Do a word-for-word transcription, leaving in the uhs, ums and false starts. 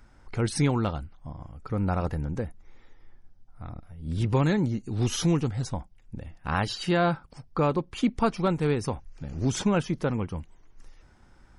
결승에 올라간 어, 그런 나라가 됐는데 어, 이번에는 이, 우승을 좀 해서 네, 아시아 국가도 피파 주간 대회에서 네, 우승할 수 있다는 걸 좀